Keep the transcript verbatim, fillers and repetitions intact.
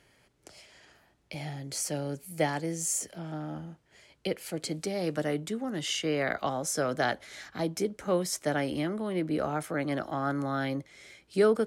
And so that is uh, it for today. But I do want to share also that I did post that I am going to be offering an online yoga